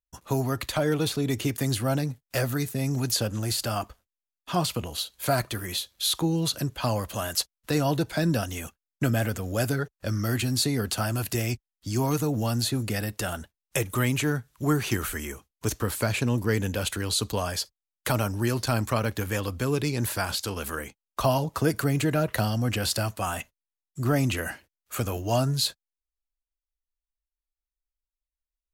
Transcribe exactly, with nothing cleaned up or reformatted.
who work tirelessly to keep things running, everything would suddenly stop. Hospitals, factories, schools, and power plants, they all depend on you. No matter the weather, emergency, or time of day, you're the ones who get it done. At Grainger, we're here for you with professional-grade industrial supplies. Count on real-time product availability and fast delivery. Call, click Grainger dot com, or just stop by. Grainger, for the ones